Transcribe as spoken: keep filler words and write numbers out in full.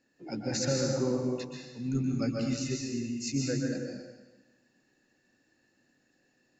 Agasaro Gold umwe mu bagize iri tsinda